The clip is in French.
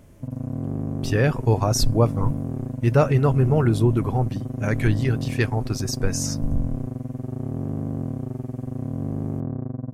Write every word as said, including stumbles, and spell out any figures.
Pierre-Horace Boivin aida énormément le zoo de Granby à accueillir différentes espèces.